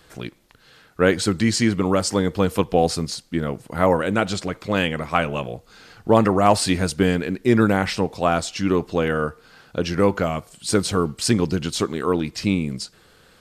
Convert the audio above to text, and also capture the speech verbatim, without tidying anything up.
athlete, right? So D C has been wrestling and playing football since, you know, however, and not just like playing at a high level. Ronda Rousey has been an international class judo player, a judoka, since her single digits, certainly early teens.